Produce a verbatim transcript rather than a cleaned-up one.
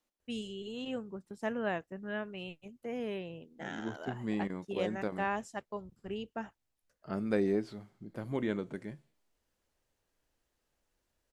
Sí, un gusto saludarte nuevamente. El gusto es Nada, mío, aquí en la cuéntame. casa con gripa. Anda y eso. ¿Me estás muriéndote qué?